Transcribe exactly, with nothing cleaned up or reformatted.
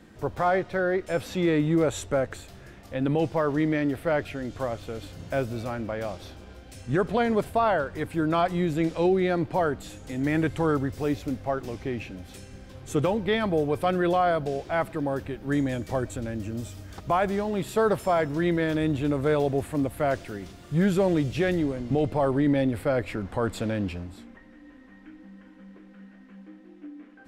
Proprietary F C A U S specs and the Mopar remanufacturing process as designed by us. You're playing with fire if you're not using O E M parts in mandatory replacement part locations. So don't gamble with unreliable aftermarket reman parts and engines. Buy the only certified reman engine available from the factory. Use only genuine Mopar remanufactured parts and engines.